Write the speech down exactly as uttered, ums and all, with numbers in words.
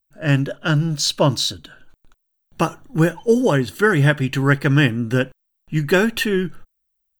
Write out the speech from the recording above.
and unsponsored. But we're always very happy to recommend that you go to